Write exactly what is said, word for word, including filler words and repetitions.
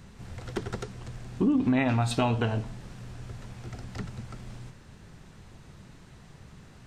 Ooh, man, my smell is bad.